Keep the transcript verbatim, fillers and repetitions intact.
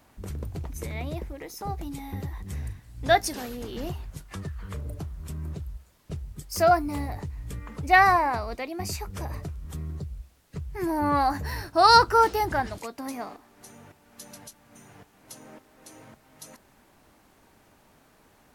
全員フル装備ね。どっちがいい？そうね。じゃあ踊りましょうか。もう方向転換のことよ。